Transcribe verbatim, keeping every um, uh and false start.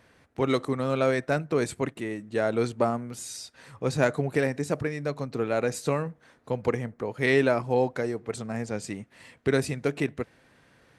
Por lo que uno no la ve tanto es porque ya los B A Ms, o sea, como que la gente está aprendiendo a controlar a Storm, con por ejemplo Hela, Hawkeye o personajes así. Pero siento que el